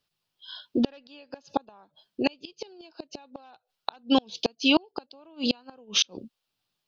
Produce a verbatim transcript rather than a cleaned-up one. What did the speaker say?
Дорогие господа, найдите мне хотя бы одну статью, которую я нарушил.